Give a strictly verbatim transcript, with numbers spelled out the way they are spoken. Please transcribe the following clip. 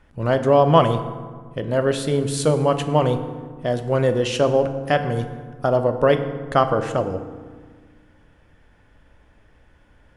When I draw money, it never seems so much money as when it is shoveled at me out of a bright copper shovel.